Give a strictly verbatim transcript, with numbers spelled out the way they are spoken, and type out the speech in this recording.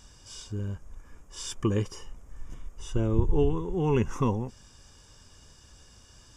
it's uh, split. So all, all in all,